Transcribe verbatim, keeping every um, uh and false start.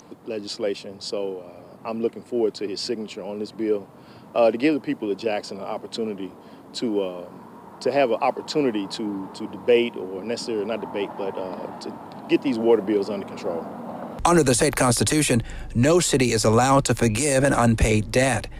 legislation. So uh, I'm looking forward to his signature on this bill uh, to give the people of Jackson an opportunity to uh, to have an opportunity to to debate, or necessarily not debate, but uh, to get these water bills under control. Under the state constitution, no city is allowed to forgive an unpaid debt.